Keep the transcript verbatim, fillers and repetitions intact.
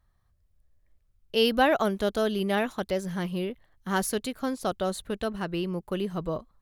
এইবাৰ অন্তত লীনাৰ সতেজ হাঁহিৰ হাঁচতিখন স্বতঃস্ফূৰ্ত ভাৱেই মুকলি হব